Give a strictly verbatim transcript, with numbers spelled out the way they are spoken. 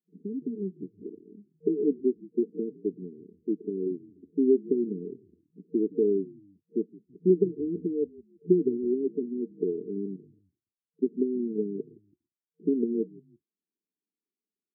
something interesting. It, it just disgusted me because she would say no. She would say, she's an adult kid in American high school, and just knowing that she might